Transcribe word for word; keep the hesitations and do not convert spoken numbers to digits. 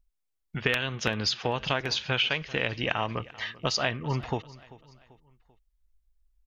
Während seines Vortrages verschränkte er die Arme, was einen unpro